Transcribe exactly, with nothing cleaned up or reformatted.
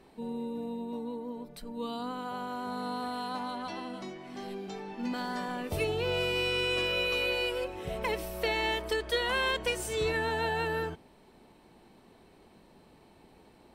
Pour toi, ma vie est faite de tes yeux.